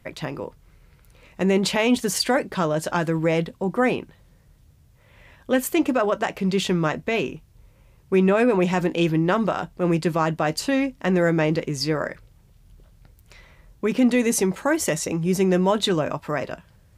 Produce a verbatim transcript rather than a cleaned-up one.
rectangle, and then change the stroke colour to either red or green. Let's think about what that condition might be. We know when we have an even number when we divide by two and the remainder is zero. We can do this in processing using the modulo operator.